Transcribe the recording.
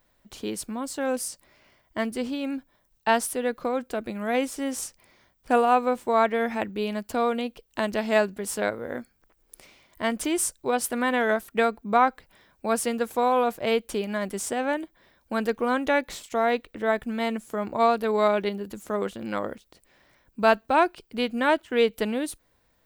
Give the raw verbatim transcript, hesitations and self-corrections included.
his muscles, and to him, as to the cold-topping races, the love of water had been a tonic and a health preserver. And this was the manner of Doug Buck was in the fall of eighteen ninety-seven, when the Klondike strike dragged men from all the world into the frozen north. But Buck did not read the news,